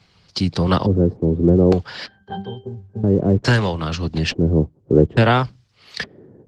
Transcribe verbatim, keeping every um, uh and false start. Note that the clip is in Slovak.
to naozajstnou zmenou. Aj, aj témou nášho dnešného večera.